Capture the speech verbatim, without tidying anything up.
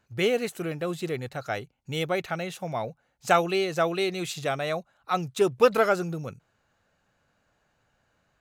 बे रेस्टुरेन्टाव जिरायनो थाखाय नेबाय थानाय समाव जावले-जावले नेवसिजानायाव आं जोबोद रागा जोंदोंमोन!